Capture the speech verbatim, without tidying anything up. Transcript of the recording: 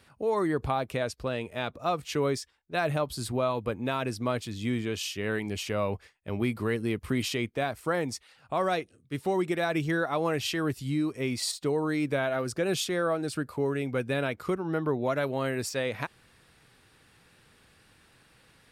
or your podcast playing app of choice. That helps as well, but not as much as you just sharing the show, and we greatly appreciate that, friends. All right, before we get out of here, I want to share with you a story that I was going to share on this recording, but then I couldn't remember what I wanted to say.